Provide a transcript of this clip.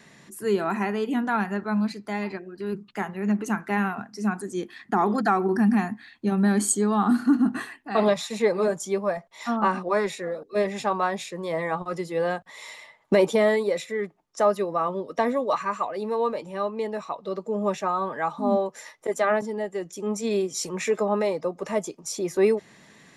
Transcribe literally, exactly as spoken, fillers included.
自由，还得一天到晚在办公室待着，我就感觉有点不想干了，就想自己捣鼓捣鼓，看看有没有希望。看哎，看试试有没有机会啊！嗯，我也是，我也是上班十年，然后就觉得每天也是朝九晚五，但是我还好了，因为我每天要面对好多的供货商，然嗯后再加上现在的经济形势各方面也都不太景气，所以